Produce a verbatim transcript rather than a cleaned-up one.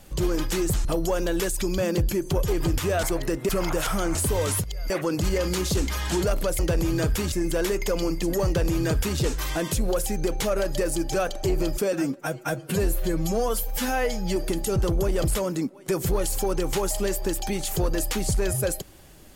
Doing this, I wanna rescue many people, even theirs of the day from the hand source. Heaven dear mission, pull up us nina visions. I like muntu wanga nina vision until I see the paradise without even failing. I, I bless the most high. You can tell the way I'm sounding. The voice for the voiceless, the speech for the speechless.